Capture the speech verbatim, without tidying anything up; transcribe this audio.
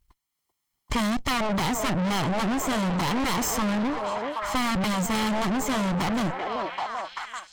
Thế Tôn đã dặn mẹ những giờ đã ngã xuống và bà Gia những giờ đã đực.